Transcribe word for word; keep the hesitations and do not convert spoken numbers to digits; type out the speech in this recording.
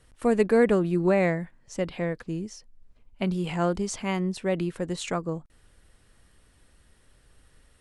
"For the girdle you wear," said Heracles, and he held his hands ready for the struggle.